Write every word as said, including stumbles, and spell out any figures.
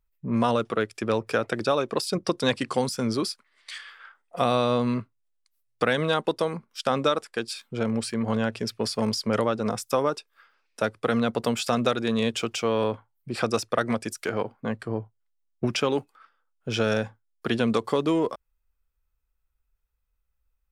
malé projekty, veľké a tak ďalej. Proste toto nejaký konsenzus. Um, pre mňa potom štandard, keď že musím ho nejakým spôsobom smerovať a nastavovať, tak pre mňa potom štandard je niečo, čo vychádza z pragmatického nejakého účelu, že prídem do kódu